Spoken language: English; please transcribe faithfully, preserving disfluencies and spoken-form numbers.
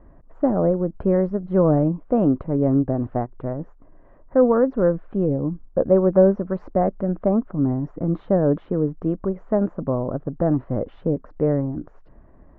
Sally, with tears of joy, thanked her young benefactress. Her words were few, but they were those of respect and thankfulness, and showed she was deeply sensible of the benefit she experienced.